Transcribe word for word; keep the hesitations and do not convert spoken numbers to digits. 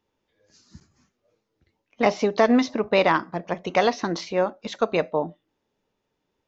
La ciutat més propera per practicar l'ascensió és Copiapó.